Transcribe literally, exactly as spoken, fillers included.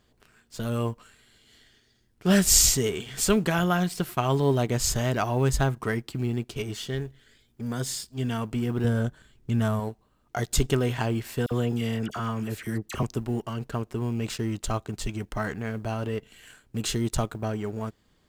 So let's see. Some guidelines to follow. Like I said, always have great communication. You must, you know, be able to, you know, articulate how you're feeling, and um, if you're comfortable, uncomfortable, make sure you're talking to your partner about it. Make sure you talk about your wants